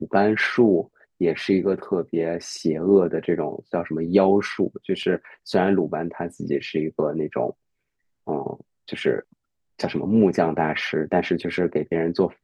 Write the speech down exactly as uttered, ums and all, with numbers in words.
牡丹树也是一个特别邪恶的这种叫什么妖术，就是虽然鲁班他自己是一个那种，嗯，就是叫什么木匠大师，但是就是给别人做